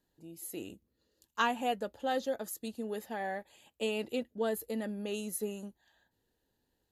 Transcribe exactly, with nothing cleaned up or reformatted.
D C. I had the pleasure of speaking with her, and it was an amazing